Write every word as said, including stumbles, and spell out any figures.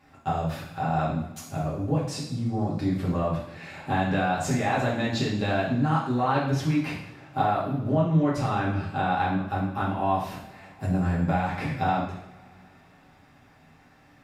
of um, uh, What You Won't Do for Love. And uh, so yeah, as I mentioned, uh, not live this week. Uh, one more time, uh, I'm, I'm, I'm off, and then I'm back. Uh,